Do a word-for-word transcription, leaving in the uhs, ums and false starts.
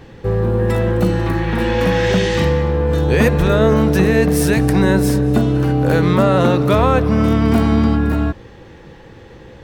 A blunted sickness in my garden.